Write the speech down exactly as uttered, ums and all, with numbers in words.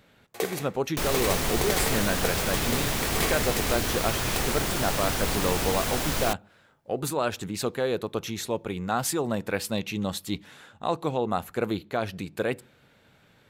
Keby sme počítali len objasnené trestné činy, vychádza to tak, že až štvrtina páchateľov bola opitá. Obzvlášť vysoké je toto číslo pri násilnej trestnej činnosti. Alkohol má v krvi každý treť.